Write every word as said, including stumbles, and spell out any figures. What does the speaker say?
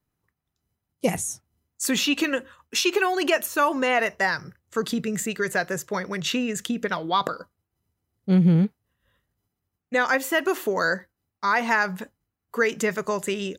Yes. So she can she can only get so mad at them for keeping secrets at this point when she is keeping a whopper. Mm-hmm. Now, I've said before, I have great difficulty